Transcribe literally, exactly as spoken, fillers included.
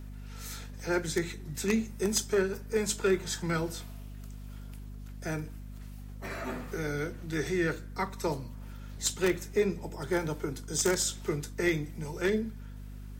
Er hebben zich drie inspe- insprekers gemeld. En uh, de heer Aktan spreekt in op agenda punt zes punt honderdéén.